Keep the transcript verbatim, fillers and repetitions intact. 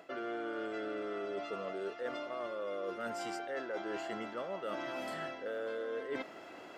Le, comment, le M A vingt-six L là, de chez Midland. Euh, et